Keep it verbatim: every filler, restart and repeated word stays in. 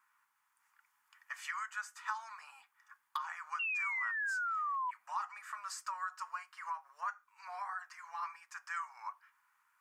If you would just tell me, I would do it. You bought me from the store to wake you up. What more do you want me to do?